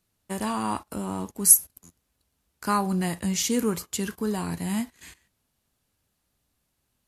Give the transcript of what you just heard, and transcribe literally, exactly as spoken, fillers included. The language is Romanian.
Era uh, cu scaune în șiruri circulare